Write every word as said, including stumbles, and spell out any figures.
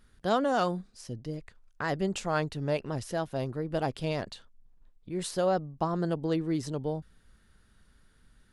"Don't know," said Dick. "I've been trying to make myself angry, but I can't. You're so abominably reasonable."